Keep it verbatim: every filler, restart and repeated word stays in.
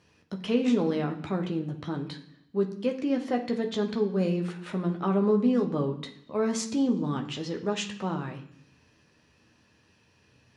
Occasionally our party in the punt would get the effect of a gentle wave from an automobile boat or a steam launch as it rushed by.